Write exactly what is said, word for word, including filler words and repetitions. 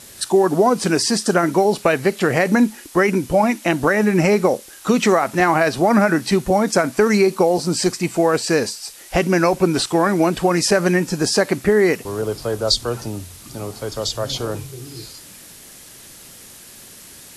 Scored once and assisted on goals by Victor Hedman, Braden Point, and Brandon Hagel. Kucherov now has one hundred two points on thirty-eight goals and sixty-four assists. Hedman opened the scoring one twenty-seven into the second period. We really played desperate, and you know we played to our structure. And